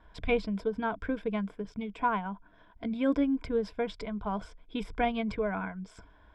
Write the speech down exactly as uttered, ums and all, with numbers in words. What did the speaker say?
His patience was not proof against this new trial, and yielding to his first impulse, he sprang into her arms.